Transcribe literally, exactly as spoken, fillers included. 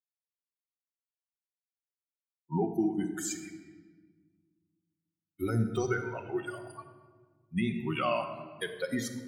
Luku yksi. Löin todella lujaa. Niin lujaa, että iskut